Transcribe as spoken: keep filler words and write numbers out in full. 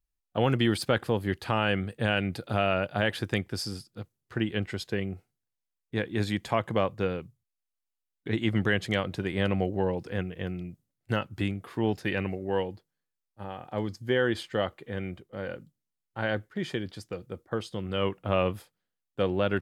I want to be respectful of your time, and uh, I actually think this is a pretty interesting, yeah, as you talk about the, even branching out into the animal world and, and not being cruel to the animal world. Uh, I was very struck, and uh, I appreciated just the, the personal note of the letter